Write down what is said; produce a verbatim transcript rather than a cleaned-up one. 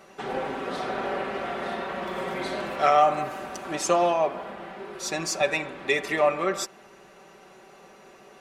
Um, we saw since I think day three onwards,